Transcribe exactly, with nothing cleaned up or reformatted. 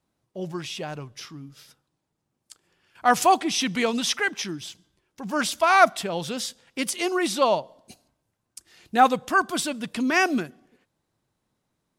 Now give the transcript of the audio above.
overshadow truth. Our focus should be on the Scriptures. For verse five tells us its end result. Now the purpose of the commandment